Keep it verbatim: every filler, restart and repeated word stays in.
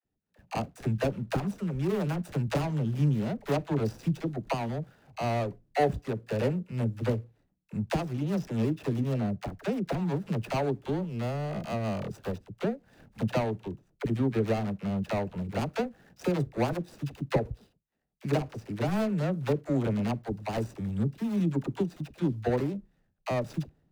А, там се намира една централна линия, която разсича буквално а, общия терен на две. Тази линия се нарича линия на атака и там в началото на а, срещата, в началото, преди обявяването на началото на играта, се разполагат всички топки. Играта се играе на две полувремена по двайсет минути или докато всички отбори, а, всички